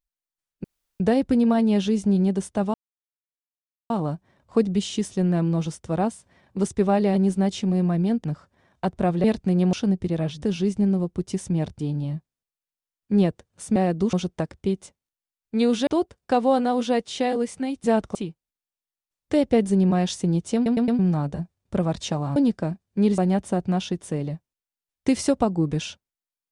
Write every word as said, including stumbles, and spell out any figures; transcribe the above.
Да и понимания жизни не доставало, хоть бесчисленное множество раз воспевали о незначимые моментах, отправляя смертный немощи на перерождение жизненного пути смертения. Нет, смятая душа может так петь. Неужели тот, кого она уже отчаялась найти, откти? Ты опять занимаешься не тем, чем надо, проворчала Моника, нельзя заняться от нашей цели. Ты все погубишь.